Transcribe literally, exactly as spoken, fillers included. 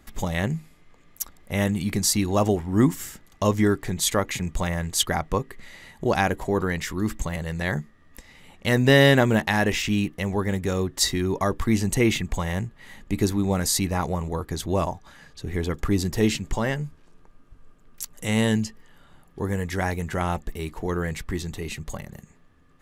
plan, and you can see level roof of your construction plan scrapbook. We'll add a quarter inch roof plan in there. And then I'm going to add a sheet, and we're going to go to our presentation plan because we want to see that one work as well. So here's our presentation plan, and we're going to drag and drop a quarter inch presentation plan in.